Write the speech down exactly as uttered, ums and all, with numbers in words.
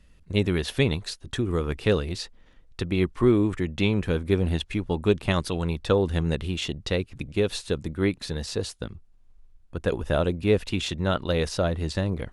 Neither is Phoenix, the tutor of Achilles, to be approved or deemed to have given his pupil good counsel when he told him that he should take the gifts of the Greeks and assist them, but that without a gift he should not lay aside his anger.